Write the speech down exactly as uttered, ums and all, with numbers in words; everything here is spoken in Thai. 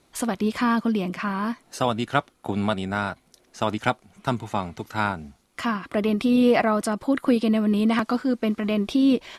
สวัสดีค่ะคุณเหลียงคะสวัสดีครับคุณมณีนาถสวัสดีครับท่านผู้ฟังทุกท่านค่ะประเด็นที่เราจะพูดคุยกันในวันนี้นะคะก็คือเป็นประเด็นที่